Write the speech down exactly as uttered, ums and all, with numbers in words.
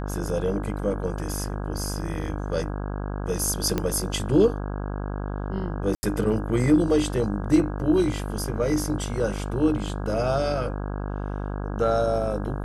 Cesariana, o que, que vai acontecer? Você vai, vai, você não vai sentir dor, hum. vai ser tranquilo, mas tem, depois você vai sentir as dores da, da, do